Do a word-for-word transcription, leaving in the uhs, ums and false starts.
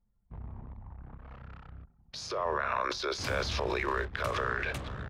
Sauron successfully recovered.